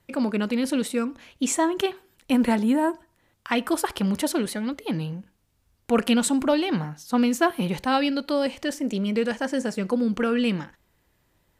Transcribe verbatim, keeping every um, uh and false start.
como que no tienen solución. Y ¿saben qué? En realidad hay cosas que mucha solución no tienen. Porque no son problemas, son mensajes. Yo estaba viendo todo este sentimiento y toda esta sensación como un problema.